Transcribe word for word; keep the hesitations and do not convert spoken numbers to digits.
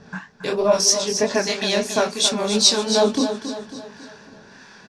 Eu gosto de ir pra academia, só que ultimamente eu não tô